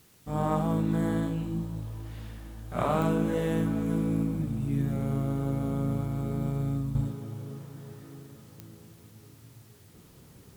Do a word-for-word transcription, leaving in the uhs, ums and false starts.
Amen. Alleluia.